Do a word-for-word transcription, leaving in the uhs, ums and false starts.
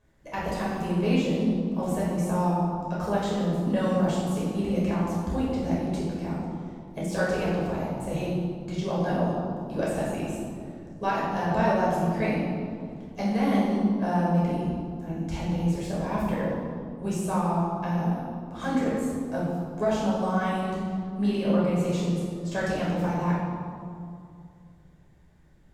At the time of the invasion, all of a sudden we saw a collection of known Russian state media accounts point to that YouTube account and start to amplify it and say, hey, did you all know U S has these uh, biolabs in Ukraine? And then uh, maybe um, ten days or so after, we saw uh, hundreds of Russian-aligned media organizations start to amplify that